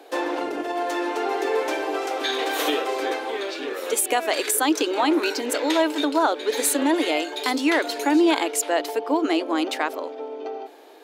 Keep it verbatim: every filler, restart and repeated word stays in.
Discover exciting wine regions all over the world with The Sommelier and Europe's premier expert for gourmet wine travel.